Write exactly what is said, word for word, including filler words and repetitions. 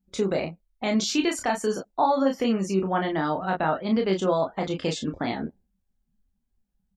Tube, and she discusses all the things you'd want to know about individual education plan.